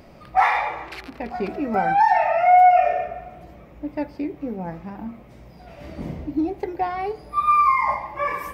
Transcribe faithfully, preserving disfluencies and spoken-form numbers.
Look how cute you are. Look how cute you are, huh? You handsome guy?